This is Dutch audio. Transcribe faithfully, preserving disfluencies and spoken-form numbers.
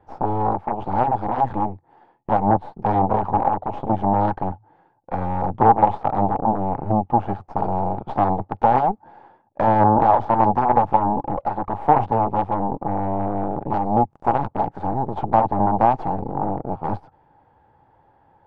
Uh, volgens de huidige regeling ja, moet D N B gewoon alle kosten die ze maken uh, doorbelasten aan de onder hun toezicht uh, staande partijen. En ja, als dan een deel daarvan, eigenlijk een fors deel daarvan, uh, ja, niet terecht blijkt te zijn, dat ze buiten hun mandaat zijn uh, geweest,